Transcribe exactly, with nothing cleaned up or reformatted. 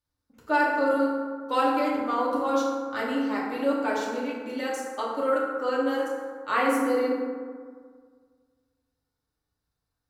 उपकार करून Colgate mouthwash आनी हॅपिलो काश्मीरी डीलक्स अक्रोड कर्नेल्स आयज मेरेन